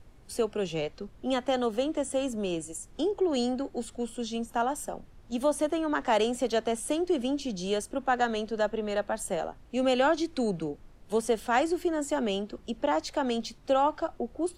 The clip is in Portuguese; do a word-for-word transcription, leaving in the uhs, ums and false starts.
o seu projeto em até noventa e seis meses, incluindo os custos de instalação. E você tem uma carência de até cento e vinte dias para o pagamento da primeira parcela. E o melhor de tudo, você faz o financiamento e praticamente troca o custo